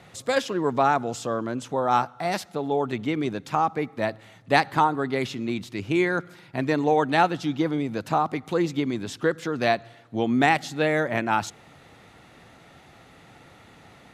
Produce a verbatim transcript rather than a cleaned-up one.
especially revival sermons, where I ask the Lord to give me the topic that that congregation needs to hear. And then, Lord, now that you've given me the topic, please give me the scripture that will match there. And I